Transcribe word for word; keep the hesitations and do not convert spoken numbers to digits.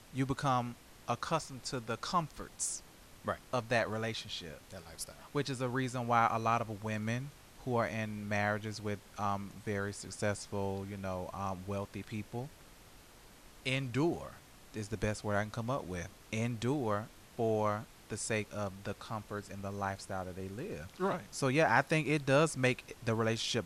you become accustomed to the comforts right. of that relationship, that lifestyle, which is a reason why a lot of women who are in marriages with um, very successful, you know, um, wealthy people endure is the best word I can come up with. Endure for the sake of the comforts and the lifestyle that they live. Right. So yeah, I think it does make the relationship